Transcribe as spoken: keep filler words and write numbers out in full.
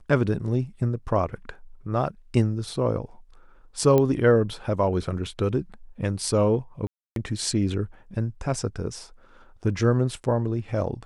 evidently in the product, not in the soil. So the Arabs have always understood it, and so, according to Caesar and Tacitus, the Germans formerly held